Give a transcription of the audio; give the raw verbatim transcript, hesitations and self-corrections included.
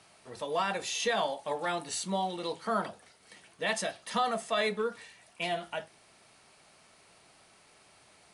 with a lot of shell around the small little kernel. That's a ton of fiber and a